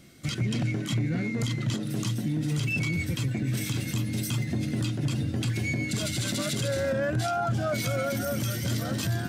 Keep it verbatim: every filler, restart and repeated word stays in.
Hidalgo y los San Luis Potosí.